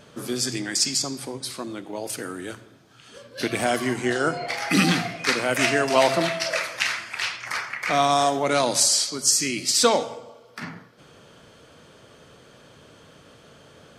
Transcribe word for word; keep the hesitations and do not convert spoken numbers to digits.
Visiting, I see some folks from the Guelph area. Good to have you here. Good to have you here. Welcome. Uh, what else? Let's see. So,